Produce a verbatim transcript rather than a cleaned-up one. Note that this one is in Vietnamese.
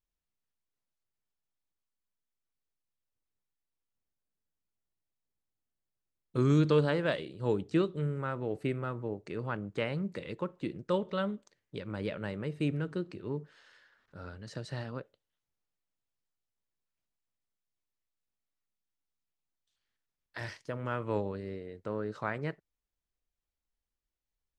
Ừ, tôi thấy vậy. Hồi trước Marvel, phim Marvel kiểu hoành tráng, kể cốt truyện tốt lắm. Dạ mà dạo này mấy phim nó cứ kiểu ờ, nó sao sao ấy. À, trong Marvel thì tôi khoái nhất